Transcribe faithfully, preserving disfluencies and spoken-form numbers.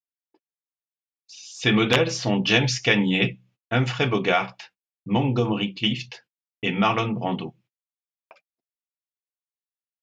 Ses modèles sont James Cagney, Humphrey Bogart, Montgomery Clift et Marlon Brando.